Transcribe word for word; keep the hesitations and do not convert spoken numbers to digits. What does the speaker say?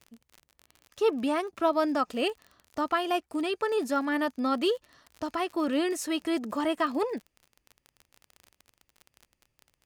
के ब्याङ्क प्रबन्धकले तपाईँलाई कुनै पनि जमानत नदिई तपाईँको ऋण स्वीकृत गरेका हुन्?